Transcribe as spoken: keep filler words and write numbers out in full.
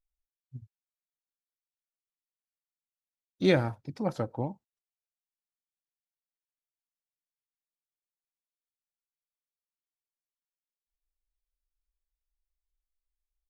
Iya, itu maksudku.